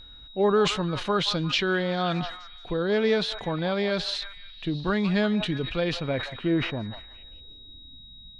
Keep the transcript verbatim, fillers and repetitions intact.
orders from the first centurion Quirinius Cornelius to bring him to the place of execution.